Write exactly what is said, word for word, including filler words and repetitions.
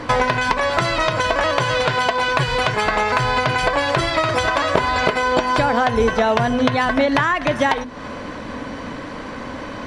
चढ़ली जवनिया में लाग जाई